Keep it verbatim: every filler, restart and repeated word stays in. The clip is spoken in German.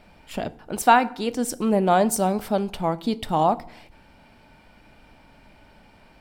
Trap. Und zwar geht es um den neuen Song von Talky Talk.